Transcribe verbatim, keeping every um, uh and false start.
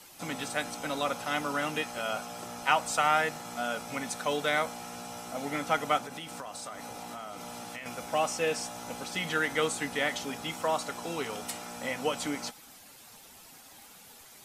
I just hadn't spent a lot of time around it uh, outside uh, when it's cold out. Uh, we're going to talk about the defrost cycle uh, and the process, the procedure it goes through to actually defrost a coil and what to expect.